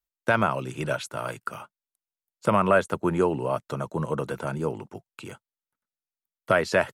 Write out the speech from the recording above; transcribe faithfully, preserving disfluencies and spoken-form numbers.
Tämä oli hidasta aikaa. Samanlaista kuin jouluaattona, kun odotetaan joulupukkia. Tai sähkö